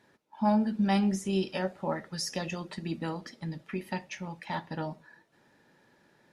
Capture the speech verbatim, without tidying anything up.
Hongmengzi Airport was scheduled to be built in the prefectural capital.